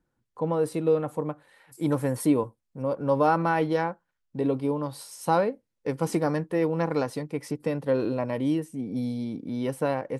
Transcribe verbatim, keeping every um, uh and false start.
¿cómo decirlo de una forma inofensivo? No, no va más allá de lo que uno sabe. Es básicamente una relación que existe entre la nariz y, y- y esa,